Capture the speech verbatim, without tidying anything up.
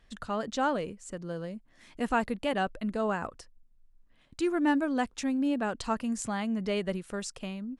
"I'd call it jolly," said Lily, "if I could get up and go out. Do you remember lecturing me about talking slang the day that he first came?